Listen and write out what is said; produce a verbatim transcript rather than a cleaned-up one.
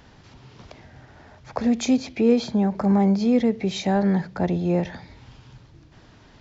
включить песню командиры песчаных карьеров